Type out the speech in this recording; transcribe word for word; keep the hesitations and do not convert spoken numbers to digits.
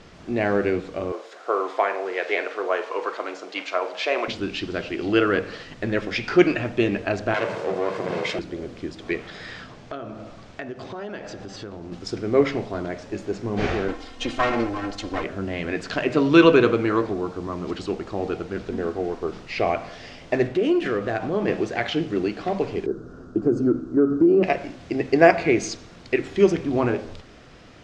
narrative of her finally, at the end of her life, overcoming some deep childhood shame, which is that she was actually illiterate, and therefore she couldn't have been as bad of an overall criminal as she was being accused of being. Um, and the climax of this film, the sort of emotional climax, is this moment where she finally learns to write her name. And it's kind of, it's a little bit of a miracle worker moment, which is what we called it, the, the miracle worker shot. And the danger of that moment was actually really complicated, because you, you're being, in, in that case, it feels like you want to